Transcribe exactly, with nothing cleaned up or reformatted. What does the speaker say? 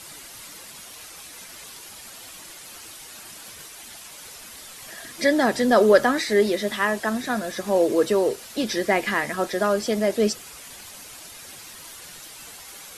真的真的，我当时也是他刚上的时候，我就一直在看，然后直到现在最